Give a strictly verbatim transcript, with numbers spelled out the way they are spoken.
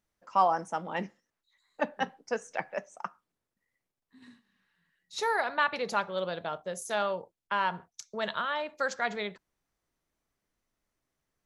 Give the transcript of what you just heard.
call on someone to start us off. Sure. I'm happy to talk a little bit about this. So um, when I first graduated